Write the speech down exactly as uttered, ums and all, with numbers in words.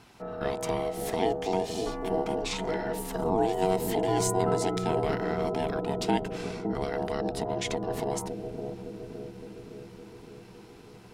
Heute friedlich in den Schlaf. Ruhige, fließende Musik hier in der A R D-Audiothek. Alle Angaben zu den Stücken findest du